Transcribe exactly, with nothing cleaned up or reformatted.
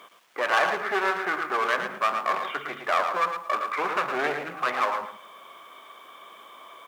Der Reiseführer für Florenz warnt ausdrücklich davor, aus großer Höhe in Heuhaufen.